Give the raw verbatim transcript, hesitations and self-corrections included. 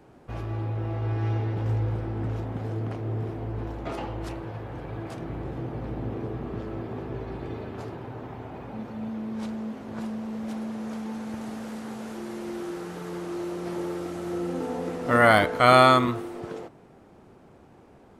Alright, um...